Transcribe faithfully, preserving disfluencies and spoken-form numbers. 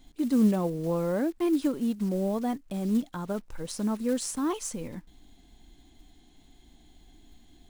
You do no work and you eat more than any other person of your size here.